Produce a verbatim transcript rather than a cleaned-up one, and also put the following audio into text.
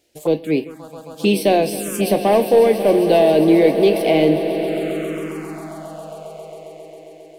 for three. He's a he's a power forward from the New York Knicks, and